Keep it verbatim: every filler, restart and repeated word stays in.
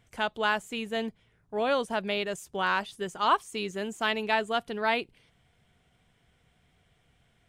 Cup last season. Royals have made a splash this offseason, signing guys left and right.